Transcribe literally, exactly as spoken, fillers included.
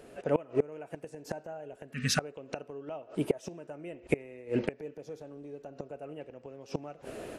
Pero bueno, yo creo que la gente sensata, la gente que sabe contar por un lado y que asume también que el P P y el P S O E se han hundido tanto en Cataluña que no podemos sumar,